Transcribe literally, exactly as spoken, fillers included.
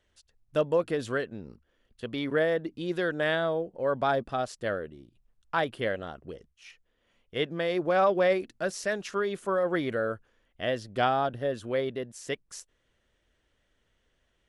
The book is written, to be read either now or by posterity, I care not which. It may well wait a century for a reader, as God has waited six